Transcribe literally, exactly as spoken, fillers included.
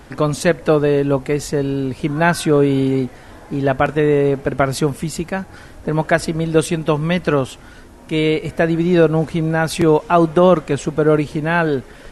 El concepto de lo que es el gimnasio y, y la parte de preparación física. Tenemos casi mil doscientos metros que está dividido en un gimnasio outdoor que es súper original,